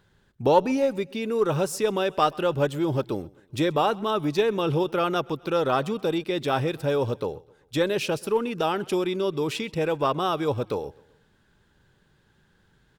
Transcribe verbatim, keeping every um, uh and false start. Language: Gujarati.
બોબીએ વિકીનું રહસ્યમય પાત્ર ભજવ્યું હતું, જે બાદમાં વિજય મલ્હોત્રાના પુત્ર રાજુ તરીકે જાહેર થયો હતો, જેને શસ્ત્રોની દાણચોરીનો દોષી ઠેરવવામાં આવ્યો હતો.